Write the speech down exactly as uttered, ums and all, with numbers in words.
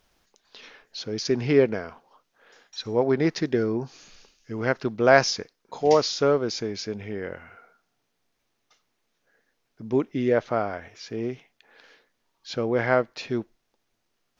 So it's in here now. So what we need to do is we have to blast it. Core services in here. The boot E F I, see? So we have to